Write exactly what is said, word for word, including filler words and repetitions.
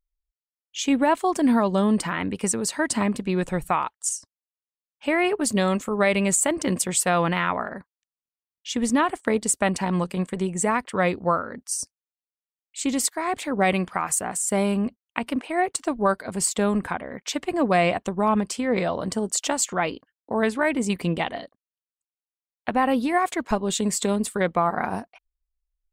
She reveled in her alone time because it was her time to be with her thoughts. Harriet was known for writing a sentence or so an hour. She was not afraid to spend time looking for the exact right words. She described her writing process, saying, "I compare it to the work of a stone cutter, chipping away at the raw material until it's just right, or as right as you can get it." About a year after publishing Stones for Ibarra,